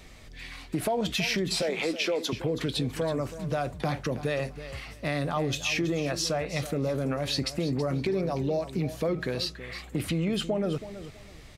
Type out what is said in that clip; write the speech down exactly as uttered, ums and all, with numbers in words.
If I was to shoot, say, headshots or portraits in front of that backdrop there, and I was shooting at, say, f eleven or f sixteen, where I'm getting a lot in focus, if you use one of the